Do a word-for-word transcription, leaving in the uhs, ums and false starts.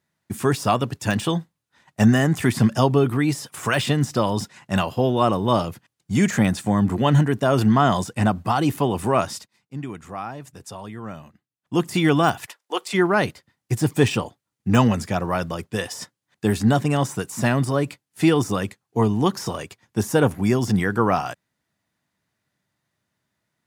You first saw the potential? And then through some elbow grease, fresh installs, and a whole lot of love, you transformed one hundred thousand miles and a body full of rust into a drive that's all your own. Look to your left. Look to your right. It's official. No one's got a ride like this. There's nothing else that sounds like, feels like, or looks like the set of wheels in your garage.